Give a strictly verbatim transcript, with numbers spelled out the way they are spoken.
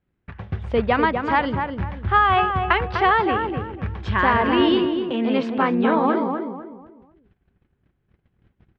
Se llama, Se llama Charlie. Charlie. Hi, I'm Charlie. Charlie, Charlie en, en español. español.